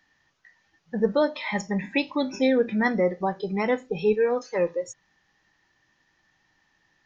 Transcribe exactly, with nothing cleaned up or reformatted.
The book has been frequently recommended by cognitive behavioral therapists.